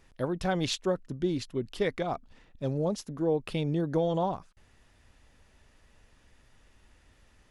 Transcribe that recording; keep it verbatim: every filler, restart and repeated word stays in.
Every time he struck, the beast would kick up, and once the girl came near going off.